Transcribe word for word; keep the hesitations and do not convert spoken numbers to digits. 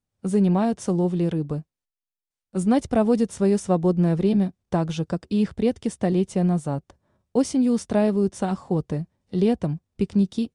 Занимаются ловлей рыбы. Знать проводит свое свободное время так же, как и их предки столетия назад. Осенью устраиваются охоты, летом – пикники